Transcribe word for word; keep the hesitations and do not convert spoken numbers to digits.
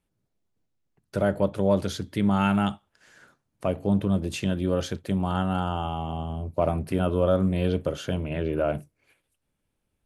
tre quattro volte a settimana, fai conto una decina di ore a settimana, quarantina d'ore al mese per sei mesi, dai.